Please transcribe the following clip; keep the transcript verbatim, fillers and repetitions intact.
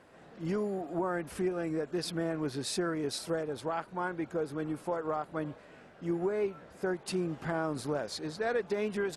You weren't feeling that this man was a serious threat as Rahman, because when you fought Rahman, you weighed thirteen pounds less. Is that a dangerous